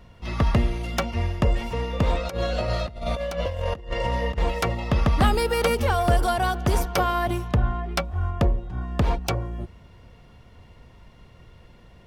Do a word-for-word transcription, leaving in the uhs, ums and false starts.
Now me be the girl we go rock this party.